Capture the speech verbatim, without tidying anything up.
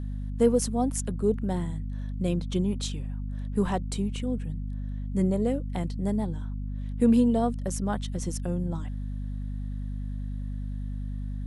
There was once a good man named Jannuccio, who had two children, Nanello and Nanella, whom he loved as much as his own life.